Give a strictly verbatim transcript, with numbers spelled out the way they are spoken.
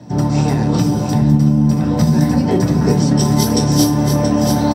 Man, how did I do this?